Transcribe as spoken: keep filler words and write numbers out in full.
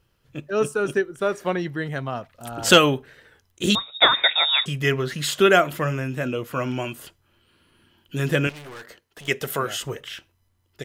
It was so stupid. So that's funny you bring him up. Uh, so he he did was he stood out in front of Nintendo for a month, Nintendo Network, to get the first yeah. Switch.